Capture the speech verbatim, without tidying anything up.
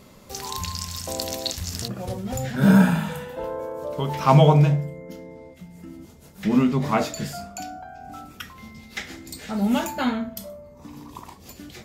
또 다 먹었네. 오늘도 과식했어. 아 너무 맛있다.